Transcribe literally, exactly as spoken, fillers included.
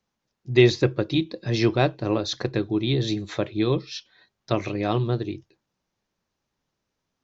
Des de petit ha jugat a les categories inferiors del Reial Madrid.